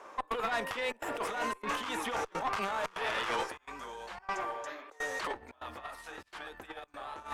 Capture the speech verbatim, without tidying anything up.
reinkriegen, doch landest im Kies wie auf dem Hockenheim. Hey, yo, Ingo, guck mal, was ich mit dir mach.